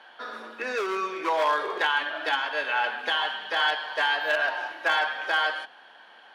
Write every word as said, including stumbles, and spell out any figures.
New York, da da da da da da da da da.